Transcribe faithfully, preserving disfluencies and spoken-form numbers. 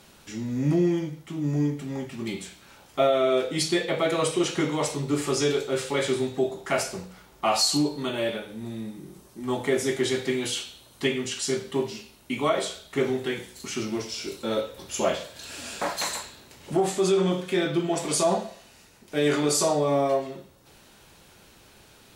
Muito, muito, muito bonitos. Uh, isto é, é para aquelas pessoas que gostam de fazer as flechas um pouco custom, à sua maneira. Não, não quer dizer que a gente tenha, tenhamos que ser todos iguais, cada um tem os seus gostos uh, pessoais. Vou fazer uma pequena demonstração em relação a,